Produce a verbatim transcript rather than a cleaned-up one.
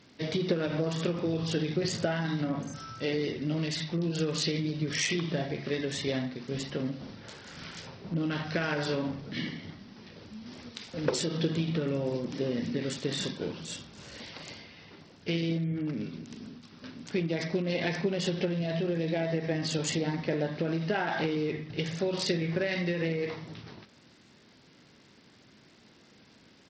Il titolo al vostro corso di quest'anno è non escluso segni di uscita, che credo sia anche questo non a caso il sottotitolo de, dello stesso corso. E, quindi alcune, alcune sottolineature legate penso sia anche all'attualità e, e forse riprendere